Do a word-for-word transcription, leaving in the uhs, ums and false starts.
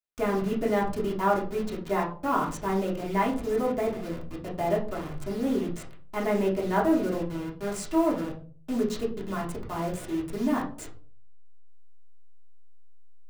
Down deep enough to be out of reach of Jack Frost, I make a nice little bedroom with a bed of grass and leaves, and I make another little room for a storeroom in which to keep my supply of seeds and nuts.